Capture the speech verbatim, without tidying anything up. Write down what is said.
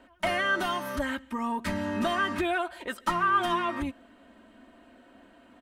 And all flat broke, my girl is all I re